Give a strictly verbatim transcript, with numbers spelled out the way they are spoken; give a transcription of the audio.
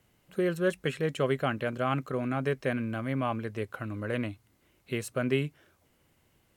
ਸੋ ਇਸ ਵਿੱਚ ਪਿਛਲੇ ਚੌਵੀ ਘੰਟਿਆਂ ਦੌਰਾਨ ਕਰੋਨਾ ਦੇ ਤਿੰਨ ਨਵੇਂ ਮਾਮਲੇ ਦੇਖਣ ਨੂੰ ਮਿਲੇ ਨੇ। ਇਸ ਸੰਬੰਧੀ